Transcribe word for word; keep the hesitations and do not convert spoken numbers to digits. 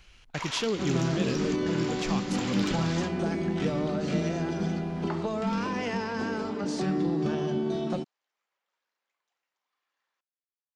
I could show it you in a minute, but chalk's a little twice. Back your hair, for I am a simple man.